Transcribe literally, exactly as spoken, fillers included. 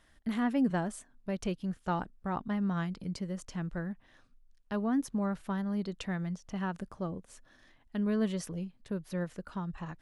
And having thus, by taking thought, brought my mind into this temper, I once more finally determined to have the clothes, and religiously to observe the compact.